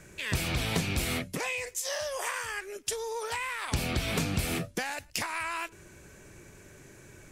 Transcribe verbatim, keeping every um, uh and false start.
Playing too hard and too loud. Bad card.